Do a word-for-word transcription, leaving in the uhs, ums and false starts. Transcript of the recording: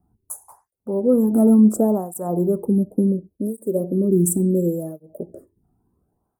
Bw'oba oyagala omukyala azaalire kumukumu, nyiikira kumuliisa mmere ya buko.